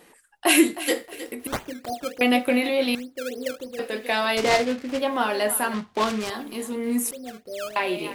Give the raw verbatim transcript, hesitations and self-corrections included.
Ay, qué pena con el violín, pero lo que yo tocaba era algo que se llamaba la zampoña, es un instrumento de aire.